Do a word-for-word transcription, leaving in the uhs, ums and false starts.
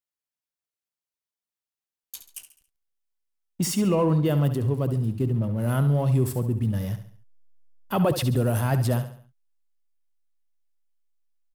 Isi ụlọ ọrụ ndị ama Jehova dị n'Igeduma nwere anụ ọhịa ụfọdụ bi na ya. A gbachibidoro ha aja